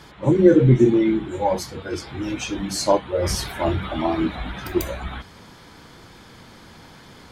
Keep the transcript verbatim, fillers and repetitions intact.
Only at the beginning was the designation Southwest Front Command clear.